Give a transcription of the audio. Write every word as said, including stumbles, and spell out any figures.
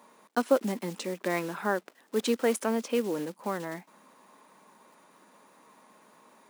A footman entered, bearing the harp, which he placed on a table in the corner.